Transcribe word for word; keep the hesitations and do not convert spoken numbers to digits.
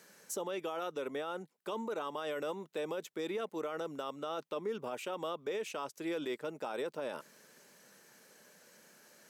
સમયગાળા દરમિયાન કંબ રામાયણમ તેમજ પેરિયા પુરાણમ નામના તમિલ ભાષામાં બે શાસ્ત્રીય લેખન કાર્ય થયા.